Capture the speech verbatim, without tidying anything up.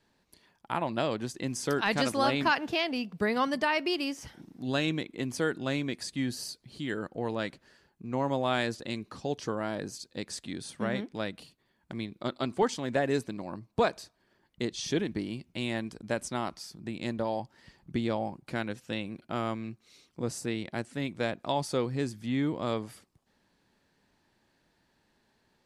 I don't know. Just insert. I kind just of love lame, cotton candy. Bring on the diabetes. Lame. Insert lame excuse here, or like normalized and culturalized excuse, right? Mm-hmm. Like, I mean, un- unfortunately, that is the norm, but it shouldn't be, and that's not the end all, be all kind of thing. Um, let's see. I think that also his view of